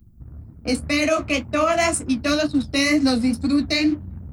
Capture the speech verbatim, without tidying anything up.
Espero que todas y todos ustedes los disfruten